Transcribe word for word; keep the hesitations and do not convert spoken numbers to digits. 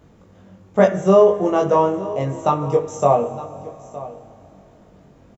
Pretzel Unadon and Samgyeopsal